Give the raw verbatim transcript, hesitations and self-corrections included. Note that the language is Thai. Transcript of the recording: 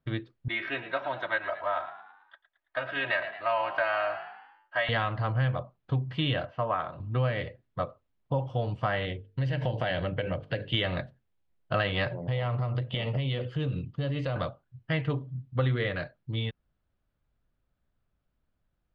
ชีวิตดีขึ้นก็คงจะเป็นแบบว่ากลางคืนเนี่ยเราจะพยายามทำให้แบบทุกที่อ่ะสว่างด้วยแบบพวกโคมไฟไม่ใช่โคมไฟอ่ะมันเป็นแบบตะเกียงอ่ะอะไรเงี้ยพยายามทำตะเกียงให้เยอะขึ้นเพื่อที่จะแบบให้ทุกบริเวณอ่ะมี